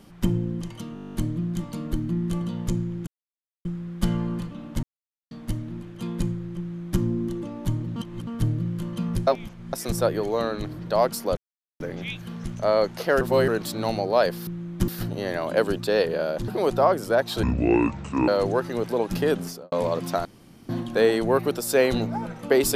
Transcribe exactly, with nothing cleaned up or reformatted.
Lessons that you'll learn dog sledding uh, carry forward into normal life, you know, every day. Uh, working with dogs is actually uh, working with little kids a lot of times. They work with the same basic